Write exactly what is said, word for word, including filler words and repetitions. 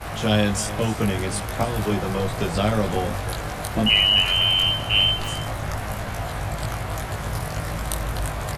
Giants opening is probably the most desirable. Um,